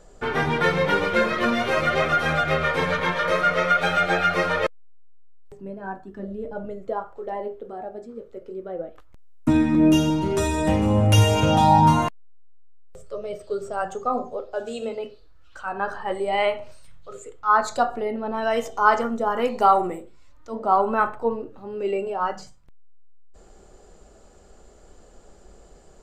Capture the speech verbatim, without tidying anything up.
मैंने आरती कर ली। अब मिलते हैं आपको डायरेक्ट बारह बजे। जब तक के लिए बाय बाय। तो मैं स्कूल से आ चुका हूँ और अभी मैंने खाना खा लिया है और फिर आज का प्लान बना गाइस। आज हम जा रहे हैं गांव में, तो गांव में आपको हम मिलेंगे आज।